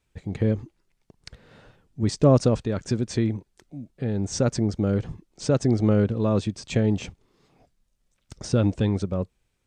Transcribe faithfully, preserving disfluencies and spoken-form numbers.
Clicking here. We start off the activity in settings mode. Settings mode allows you to change certain things about